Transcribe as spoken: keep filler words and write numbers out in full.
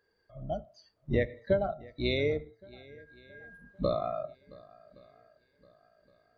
ఎక్కడ ఏ